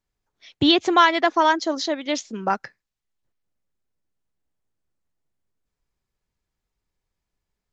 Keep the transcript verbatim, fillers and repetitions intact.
Bir yetimhanede falan çalışabilirsin bak.